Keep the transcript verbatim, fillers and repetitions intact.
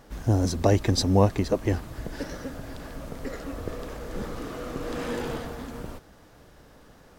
Oh, there's a bake and some workies up here.